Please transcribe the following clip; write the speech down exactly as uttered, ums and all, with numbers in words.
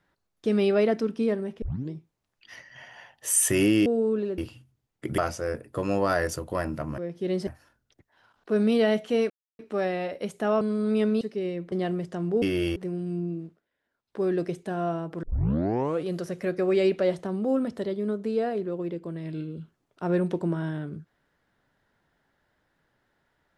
que me iba a ir a Turquía el mes que viene. Sí, Full, ¿qué pasa? ¿Cómo va eso? Cuéntame. pues quieren ser- Pues mira, es que pues estaba mi amigo que enseñarme Estambul, Y de un pueblo que está por... Y entonces creo que voy a ir para allá a Estambul, me estaré allí unos días y luego iré con él a ver un poco más.